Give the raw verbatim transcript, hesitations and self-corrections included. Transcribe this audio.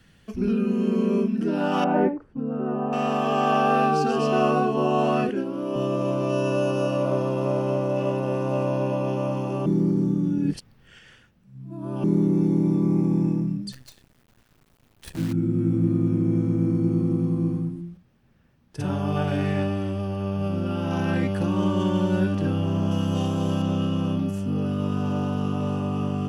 bloomed like flowers of autumn, bloomed to die like autumn flowers.